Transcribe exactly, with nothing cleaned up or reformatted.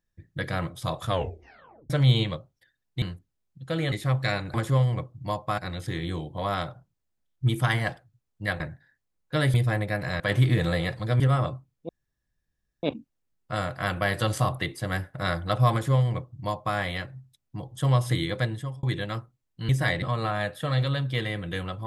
โดยการแบบสอบเข้าจะมีแบบอืมก็เรียนที่ชอบการมาช่วงแบบมปลายอ่านหนังสืออยู่เพราะว่ามีไฟอ่ะอย่างนั้นก็เลยมีไฟในการอ่านไปที่อื่นอะไรเงี้ยมันก็คิดว่าแบบ อืมอ่าอ่านไปจนสอบติดใช่ไหมอ่าแล้วพอมาช่วงแบบมปลายอย่างเงี้ยมช่วงมสี่ก็เป็นช่วงโควิดด้วยเนาะอืมนิสัยที่ออนไลน์ช่วงนั้นก็เริ่มเกเรเหมือนเดิมแล้ว